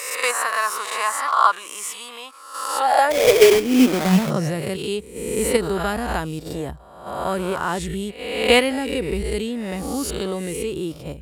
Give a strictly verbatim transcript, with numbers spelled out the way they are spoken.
سترہ سو چھیاسٹھ قبل عیسوی میں سلطان حیدر علی نے دوبارہ قبضہ کر کے اسے دوبارہ تعمیر کیا اور یہ آج بھی کیرالہ کے بہترین محفوظ قلعوں میں سے ایک ہے۔